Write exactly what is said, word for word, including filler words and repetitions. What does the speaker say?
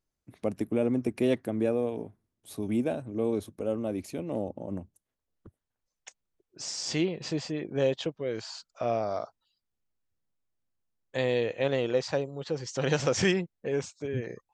particularmente que haya cambiado su vida luego de superar una adicción o, o no. Sí, sí, sí. De hecho, pues ah, eh, en la iglesia hay muchas historias así. Este,